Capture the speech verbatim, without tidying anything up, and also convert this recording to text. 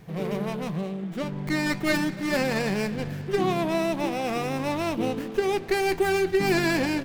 Yo che quel pie, yo, yo che quel pie.